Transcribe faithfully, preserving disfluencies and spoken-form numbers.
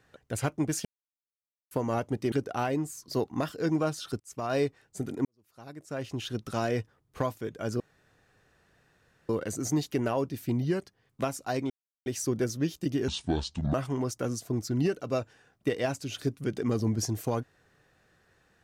Das hat ein bisschen Format mit dem Schritt eins, so mach irgendwas, Schritt zwei sind dann immer so Fragezeichen, Schritt drei Profit. Also so, es ist nicht genau definiert, was eigentlich so das Wichtige ist, was du machen musst, dass es funktioniert, aber der erste Schritt wird immer so ein bisschen vorgegeben.